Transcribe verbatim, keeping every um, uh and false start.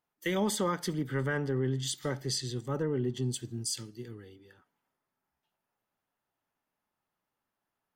They also actively prevent the religious practices of other religions within Saudi Arabia.